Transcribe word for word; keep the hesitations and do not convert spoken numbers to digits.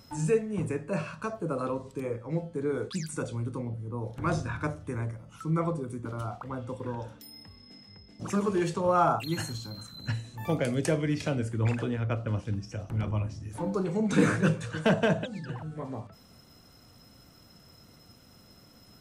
事前に絶対測ってただろうって思ってるキッズたちもいると思うんだけど、マジで測ってないから。そんなこと言うついたら、お前のところ、そういうこと言う人はイエスしちゃいますからね。今回無茶ぶりしたんですけど、本当に測ってませんでした。裏話です。本当に本当に測ってます。まあまあ。